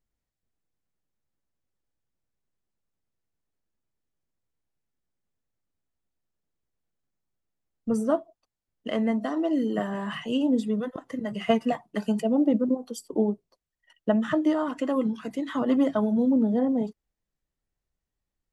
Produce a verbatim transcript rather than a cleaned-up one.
بالظبط. لان الدعم حقيقي مش بيبان وقت النجاحات، لا، لكن كمان بيبان وقت السقوط، لما حد يقع كده والمحيطين حواليه بيقوموه من غير ما